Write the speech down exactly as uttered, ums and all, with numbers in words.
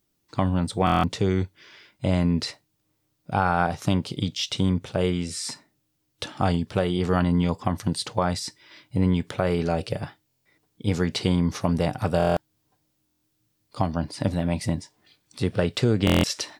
Conference one and two, and uh, I think each team plays. Uh, you play everyone in your conference twice, and then you play like a every team from that other conference, if that makes sense. So you play two against